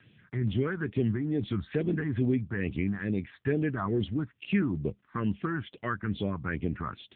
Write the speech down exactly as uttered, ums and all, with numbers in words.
Enjoy the convenience of seven days a week banking and extended hours with Cube from First Arkansas Bank and Trust.